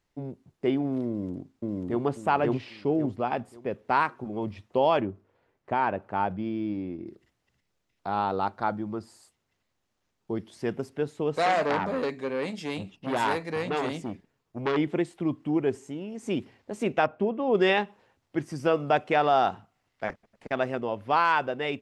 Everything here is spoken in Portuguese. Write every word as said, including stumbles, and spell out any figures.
um, tem, um, um, tem uma sala um, de shows um, lá, de um, espetáculo, um auditório. Cara, cabe... Ah, lá cabe umas oitocentas pessoas. Caramba, é grande, hein? Mas é grande, Não, hein? Assim, uma infraestrutura assim, assim, assim, tá tudo, né, precisando daquela, daquela renovada, né? E